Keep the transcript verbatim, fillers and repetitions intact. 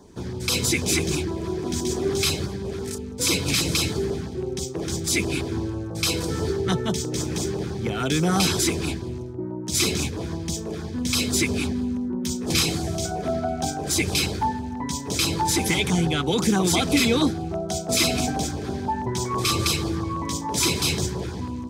やるな。世界が僕らを待ってるよ。